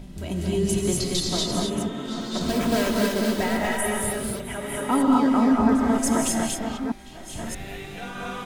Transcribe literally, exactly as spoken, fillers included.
And use vintage clothes. A place where a person is badass and help own your own personal expression.